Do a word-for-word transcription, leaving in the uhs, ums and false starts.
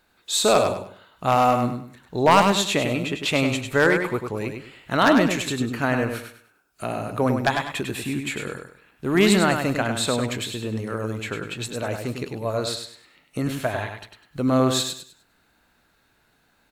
So, um, a lot has changed. It changed very quickly, and I'm interested in kind of uh, going back to the future. The reason I think I'm so interested in the early church is that I think it was, in fact, the most